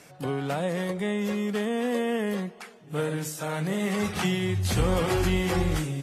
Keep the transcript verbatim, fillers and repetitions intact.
बुलाए गई रे बरसाने की छोरी।